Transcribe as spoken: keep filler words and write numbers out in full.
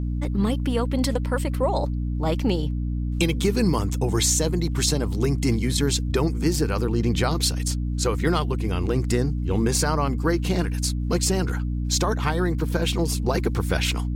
that might be open to the perfect role, like me. In a given month, over seventy percent of LinkedIn users don't visit other leading job sites. So if you're not looking on LinkedIn, you'll miss out on great candidates like Sandra. Start hiring professionals like a professional.